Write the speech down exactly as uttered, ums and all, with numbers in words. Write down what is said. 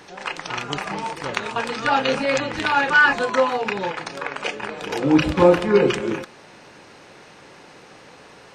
Giorgio, si deve continuare, basta dopo.